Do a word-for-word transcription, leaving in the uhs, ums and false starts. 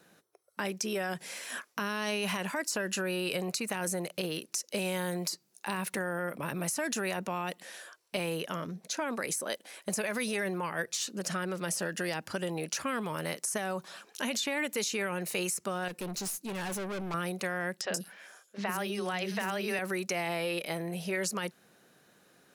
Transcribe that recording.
idea. I had heart surgery in two thousand eight, and after my, my surgery, I bought a um, charm bracelet. And so every year in March, the time of my surgery, I put a new charm on it. So I had shared it this year on Facebook and just, you know, as a reminder to value life, value every day. And here's my